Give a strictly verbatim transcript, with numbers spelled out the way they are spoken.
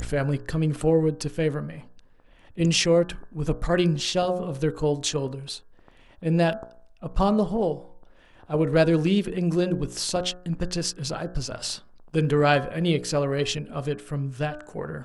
family coming forward to favor me. In short, with a parting shove of their cold shoulders. And that, upon the whole, I would rather leave England with such impetus as I possess than derive any acceleration of it from that quarter.